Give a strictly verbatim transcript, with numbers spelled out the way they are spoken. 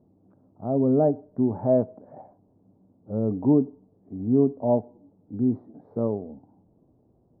I would like to have a good view of Bissau.